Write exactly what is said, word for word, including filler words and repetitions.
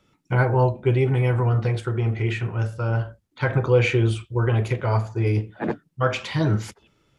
All right, well, good evening, everyone. Thanks for being patient with uh, technical issues. We're going to kick off the March tenth